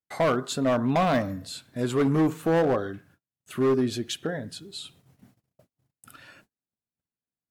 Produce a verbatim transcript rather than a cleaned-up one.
hearts and our minds as we move forward through these experiences.